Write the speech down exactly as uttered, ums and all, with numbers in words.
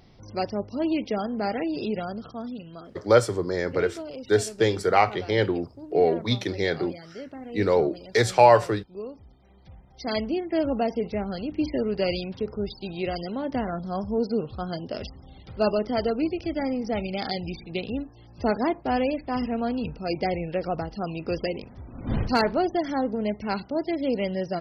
و تا پای جان برای ایران خواهیم ماند. Less of a man, but if there's things that I can handle or we can handle, you know, it's hard for چندین رقابت جهانی پیش رو داریم که کشتیگیران ما در آنها حضور خواهند داشت و با تدابیری که در این زمینه اندیشیده ایم فقط برای قهرمانی پای در این رقابت ها می‌گذاریم. پرواز هر گونه پهپاد غیر نظامی